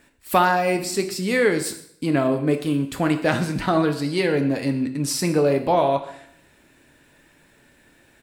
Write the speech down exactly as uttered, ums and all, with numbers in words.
five, six years, you know, making twenty thousand dollars a year in the in, in single A ball.